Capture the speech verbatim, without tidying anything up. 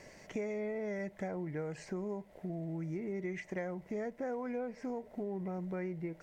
Kėtaulios sukų ir ištraukė taulios sukų labai dik